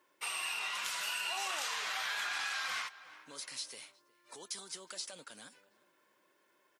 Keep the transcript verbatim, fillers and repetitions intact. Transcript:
もしかして紅茶を浄化したのかな？